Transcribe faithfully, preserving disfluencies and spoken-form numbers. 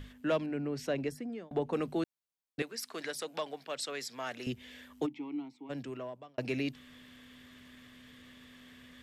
lwamnunusa ngesinyobo khona ukuze kwisikhundla sokuba ngumphathiswa wezimali uJonas Wandula wabanga ngelithi